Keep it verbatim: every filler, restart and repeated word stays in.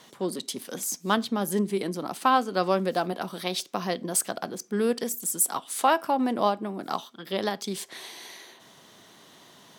positiv ist. Manchmal sind wir in so einer Phase, da wollen wir damit auch recht behalten, dass gerade alles blöd ist. Das ist auch vollkommen in Ordnung und auch relativ